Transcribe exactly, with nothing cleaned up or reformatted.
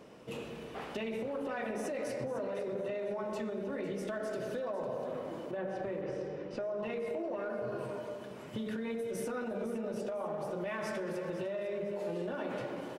Day four, five, and six correlate with day one, two, and three. He starts to fill that space. So on day four, he creates the sun, the moon, and the stars, the masters of the day and the night.